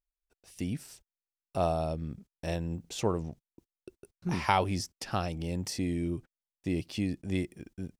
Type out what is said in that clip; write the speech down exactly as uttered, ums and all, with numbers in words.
thief, um, and sort of hmm. how he's tying into the accused, the